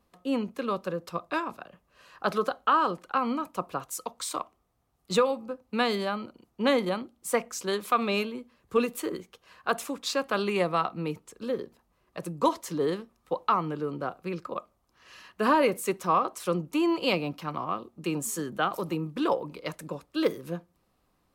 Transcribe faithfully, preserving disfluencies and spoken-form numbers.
Inte låta det ta över. Att låta allt annat ta plats också. Jobb, nöjen, nöjen, sexliv, familj, politik. Att fortsätta leva mitt liv. Ett gott liv på annorlunda villkor. Det här är ett citat från din egen kanal, din sida och din blogg Ett gott liv.